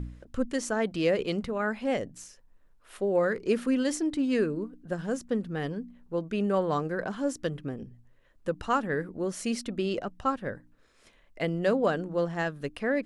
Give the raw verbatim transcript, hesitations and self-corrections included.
put this idea into our heads. For if we listen to you, the husbandman will be no longer a husbandman. The potter will cease to be a potter, and no one will have the character